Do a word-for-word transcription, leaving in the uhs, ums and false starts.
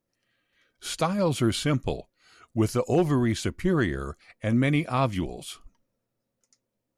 Styles are simple, with the ovary superior and many ovules.